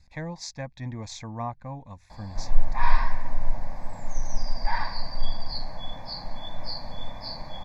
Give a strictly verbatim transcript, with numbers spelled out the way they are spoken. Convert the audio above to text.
Carol stepped into a sirocco of furnace heat.